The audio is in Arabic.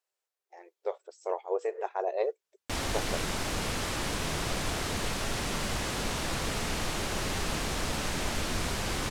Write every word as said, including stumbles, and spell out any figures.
يعني تحفة الصراحة، هو ست حلقات تحفة.